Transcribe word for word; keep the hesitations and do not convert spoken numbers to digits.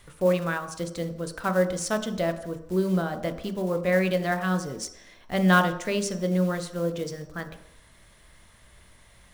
forty miles distant, was covered to such a depth with blue mud that people were buried in their houses, and not a trace of the numerous villages in plenty.